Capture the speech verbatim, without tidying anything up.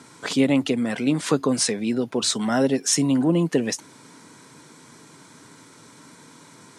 Sugieren que Merlín fue concebido por su madre sin ninguna intervención.